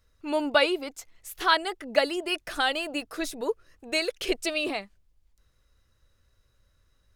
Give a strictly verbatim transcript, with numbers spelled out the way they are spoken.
ਮੁੰਬਈ ਵਿੱਚ ਸਥਾਨਕ ਗਲੀ ਦੇ ਖਾਣੇ ਦੀ ਖ਼ੁਸ਼ਬੂ ਦਿਲ ਖਿੱਚਵੀਂ ਹੈ।